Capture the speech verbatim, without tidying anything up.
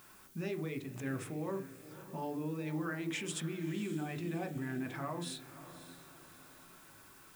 They waited, therefore, although they were anxious to be reunited at Granite House.